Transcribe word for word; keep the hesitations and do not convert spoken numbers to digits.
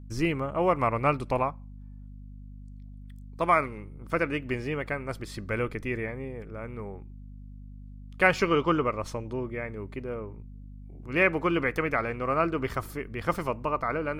بنزيما اول ما رونالدو طلع، طبعا الفتره ديك بنزيما كان الناس بتسب له كتير يعني لانه كان شغله كله برا الصندوق يعني وكده، ولعبه كله بيعتمد على انه رونالدو بيخفف بيخفف الضغط عليه، لانه